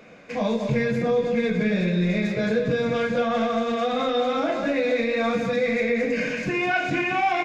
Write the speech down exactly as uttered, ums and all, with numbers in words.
औखे सौखे वेले दर्द वड़ा दे आसे